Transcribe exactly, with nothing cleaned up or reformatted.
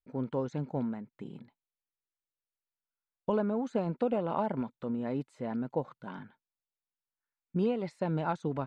kuntoisen kommenttiin. Olemme usein todella armottomia itseämme kohtaan. Mielessämme asuva